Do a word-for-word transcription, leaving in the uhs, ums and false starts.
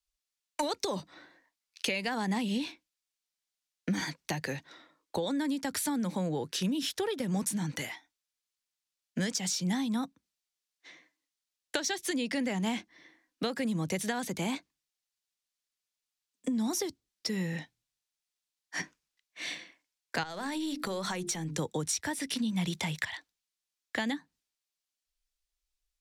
おっと、怪我はない？まったく、こんなにたくさんの本を君一人で持つなんて。無茶しないの。図書室に行くんだよね。僕にも手伝わせて。なぜって。かわいい後輩ちゃんとお近づきになりたいから。かな？